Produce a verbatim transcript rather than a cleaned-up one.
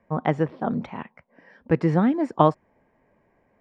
as a thumbtack, but design is also